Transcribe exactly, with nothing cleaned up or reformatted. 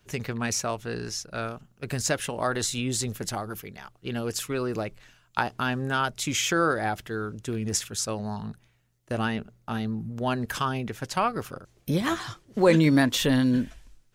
think of myself as uh, a conceptual artist using photography now. You know, it's really like I, I'm not too sure after doing this for so long that I'm I'm one kind of photographer. Yeah. When you mention